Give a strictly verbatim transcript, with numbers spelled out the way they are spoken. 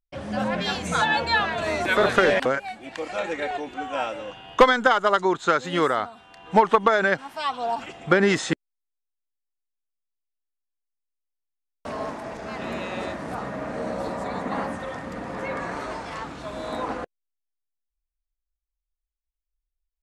Perfetto, eh. L'importante è che ha completato. Com'è andata la corsa, signora? Benissimo. Molto bene? Una favola. Benissimo.